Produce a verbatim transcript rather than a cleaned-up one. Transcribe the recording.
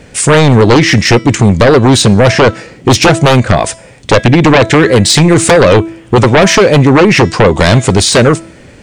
fraying relationship between Belarus and Russia is Jeff Mankoff, Deputy Director and Senior Fellow with the Russia and Eurasia Program for the Center